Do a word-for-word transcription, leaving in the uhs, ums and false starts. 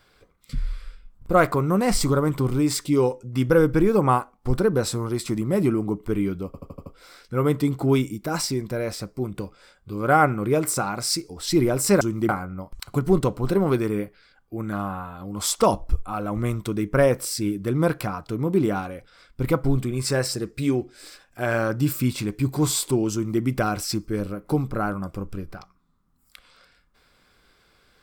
Però ecco, non è sicuramente un rischio di breve periodo, ma potrebbe essere un rischio di medio-lungo periodo. Nel momento in cui i tassi di interesse appunto dovranno rialzarsi o si rialzeranno, a quel punto potremo vedere una, uno stop all'aumento dei prezzi del mercato immobiliare, perché appunto inizia a essere più eh, difficile, più costoso indebitarsi per comprare una proprietà.